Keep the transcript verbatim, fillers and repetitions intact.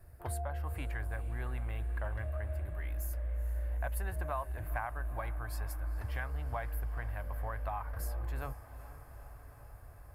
with special features that really make garment printing a breeze. Epson has developed a fabric wiper system that gently wipes the printhead before it docks, which is a